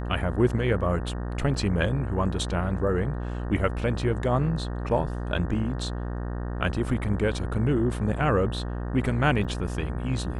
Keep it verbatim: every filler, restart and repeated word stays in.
I have with me about twenty men who understand rowing. We have plenty of guns, cloth, and beads, and if we can get a canoe from the Arabs, we can manage the thing easily.